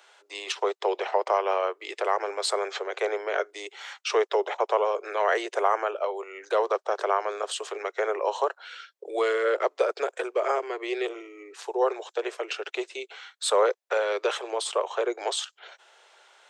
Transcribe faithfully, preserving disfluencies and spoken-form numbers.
أدي شوية توضيحات على بيئة العمل مثلا في مكان ما، أدي شوية توضيحات على نوعية العمل أو الجودة بتاعة العمل نفسه في المكان الآخر، وأبدأ أتنقل بقى ما بين الفروع المختلفة لشركتي سواء داخل مصر أو خارج مصر.